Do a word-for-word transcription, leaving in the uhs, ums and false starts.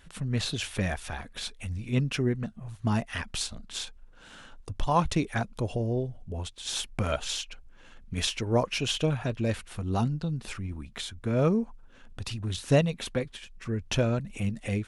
from Missus Fairfax in the interim of my absence. The party at the Hall was dispersed. Mister Rochester had left for London three weeks ago, but he was then expected to return in a